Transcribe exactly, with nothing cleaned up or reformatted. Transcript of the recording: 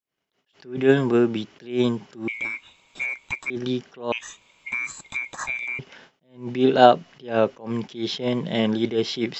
Students will be trained to daily cross and build up their communication and leadership